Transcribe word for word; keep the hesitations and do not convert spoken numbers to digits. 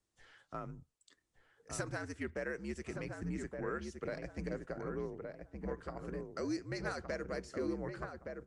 Um, sometimes if you're better at music, it makes the music worse, but I, I think I've gotten a little more confident. Oh, maybe not better, but I just feel a little more confident.